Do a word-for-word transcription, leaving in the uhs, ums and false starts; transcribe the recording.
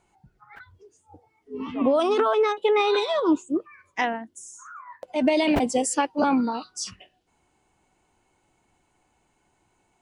Bu oyunları oynarken eğleniyor musun? Evet. Ebelemece, saklambaç.